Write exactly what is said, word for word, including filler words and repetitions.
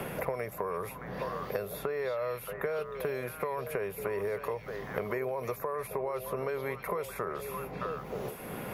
twenty-first and see our Scud two Storm Chase vehicle and be one of the first to watch the movie Twisters.